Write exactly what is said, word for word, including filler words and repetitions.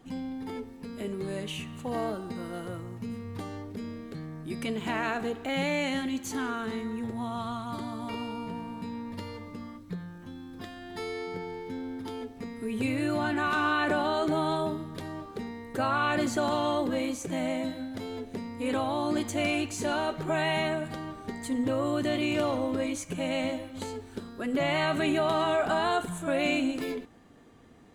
and wish for love. You can have it anytime you want. You are not alone. God is always there. It only takes a prayer to know that He always cares. Whenever you're afraid,